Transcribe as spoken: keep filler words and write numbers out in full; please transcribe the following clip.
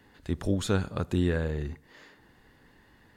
det er prosa, og det er